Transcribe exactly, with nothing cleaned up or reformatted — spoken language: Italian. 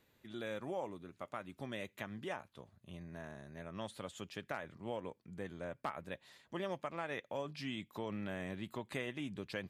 il ruolo del papà, di come è cambiato in, nella nostra società il ruolo del padre. Vogliamo parlare oggi con Enrico Cheli, docente